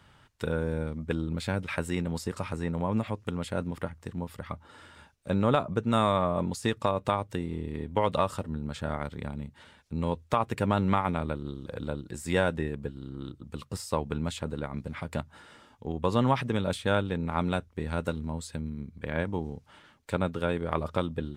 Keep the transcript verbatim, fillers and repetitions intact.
بالمشاهد الحزينة موسيقى حزينة وما بدنا نحط بالمشاهد مفرحة كتير مفرحة. إنه لا بدنا موسيقى تعطي بعد آخر من المشاعر، يعني إنه تعطي كمان معنى للزيادة بالقصة وبالمشهد اللي عم بنحكى. وبظن واحدة من الأشياء اللي انعملت بهذا الموسم بعيب وكانت غايبة على الأقل